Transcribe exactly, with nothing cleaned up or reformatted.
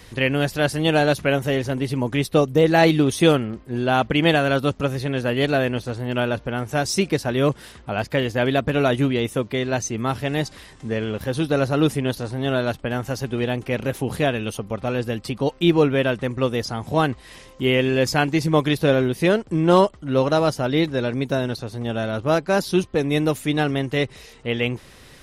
Entre Nuestra Señora de la Esperanza y el Santísimo Cristo de la Ilusión. La primera de las dos procesiones de ayer, la de Nuestra Señora de la Esperanza, sí que salió a las calles de Ávila, pero la lluvia hizo que las imágenes del Jesús de la Salud y Nuestra Señora de la Esperanza se tuvieran que refugiar en los soportales del Chico y volver al templo de San Juan. Y el Santísimo Cristo de la Ilusión no lograba salir de la ermita de Nuestra Señora de las Vacas, suspendiendo finalmente el encuentro.